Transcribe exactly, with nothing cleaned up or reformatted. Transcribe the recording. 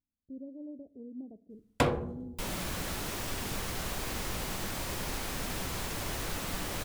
തിരകളുടെ ഉൾമടക്കിൽ